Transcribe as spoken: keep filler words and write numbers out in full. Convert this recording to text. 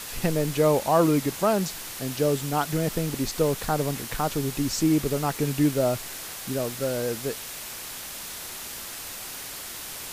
him and Joe are really good friends, and Joe's not doing anything, but he's still kind of under contract with D C, but they're not going to do the, you know, the, the